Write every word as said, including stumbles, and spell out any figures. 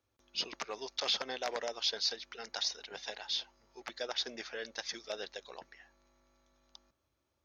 Sus productos son elaborados en seis plantas cerveceras, ubicadas en diferentes ciudades de Colombia.